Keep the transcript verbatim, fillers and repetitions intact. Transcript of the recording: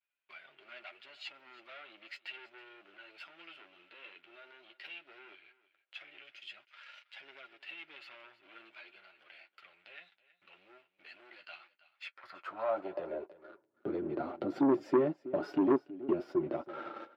봐요. 누나의 남자친구가 이 믹스테이프를 누나에게 선물로 줬는데 누나는 이 테이프를 찰리를 주죠. 찰리가 그 테이프에서 우연히 발견한 노래, 그런데 너무 내 노래다 싶어서 좋아하게 되는 노래입니다. 더 스미스의 Asleep 였습니다.